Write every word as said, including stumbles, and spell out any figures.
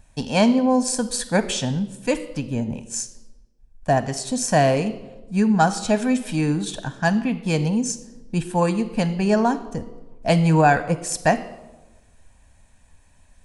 The annual subscription, fifty guineas. That is to say, you must have refused a hundred guineas before you can be elected, and you are expected